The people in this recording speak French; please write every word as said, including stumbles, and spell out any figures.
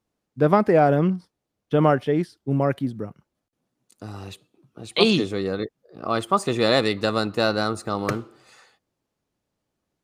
Davante Adams, Ja'Marr Chase ou Marquise Brown? Ah, je, je pense hey. que je vais y aller. Ouais, je pense que je vais y aller avec Davante Adams quand même.